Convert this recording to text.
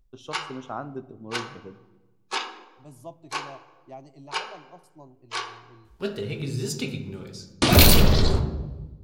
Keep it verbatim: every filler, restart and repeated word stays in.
الشخص مش عند التكنولوجيا كده. بالظبط كده، يعني اللي عمل اصلا ال What the heck is this ticking noise?